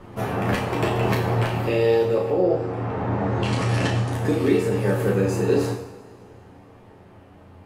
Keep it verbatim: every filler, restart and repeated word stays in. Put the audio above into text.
And the whole good reason here for this is